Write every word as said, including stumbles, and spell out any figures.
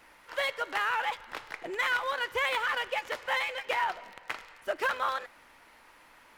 Think about it. And now I want to tell you how to get your thing together. So come on.